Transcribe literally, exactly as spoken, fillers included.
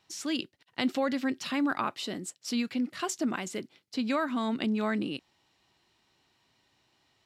sleep, and four different timer options so you can customize it to your home and your needs.